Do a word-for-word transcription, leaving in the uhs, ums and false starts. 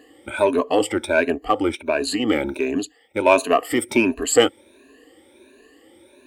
Helga Ostertag and published by Z-Man Games, it lost about fifteen percent.